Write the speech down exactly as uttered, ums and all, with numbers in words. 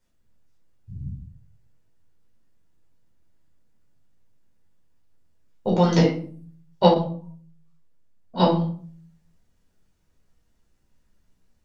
어, 뭔데? 어, 어.